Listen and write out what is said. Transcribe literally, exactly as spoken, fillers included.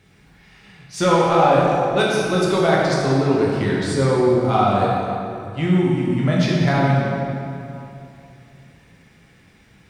So uh, let's let's go back just a little bit here. So uh, you you mentioned having